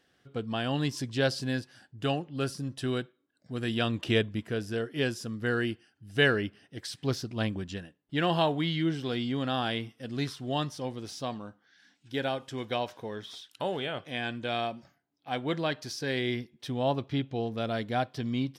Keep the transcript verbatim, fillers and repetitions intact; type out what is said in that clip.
But my only suggestion is don't listen to it with a young kid because there is some very, very explicit language in it. You know how we usually, you and I, at least once over the summer, get out to a golf course. Oh, yeah. And uh, I would like to say to all the people that I got to meet